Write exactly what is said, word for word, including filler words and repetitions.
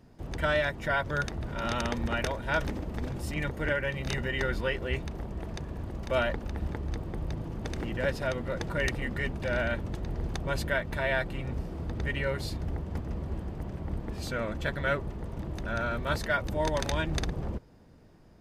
Kayak Trapper. Um, I don't have seen him put out any new videos lately, but he does have a, quite a few good uh, muskrat kayaking videos, so check him out. uh, Muskrat four one one.